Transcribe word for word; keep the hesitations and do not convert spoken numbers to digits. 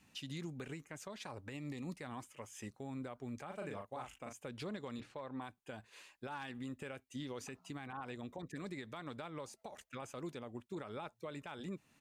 Amici di Rubrica Social, benvenuti alla nostra seconda puntata della quarta stagione con il format live interattivo settimanale con contenuti che vanno dallo sport, la salute, la cultura, l'attualità,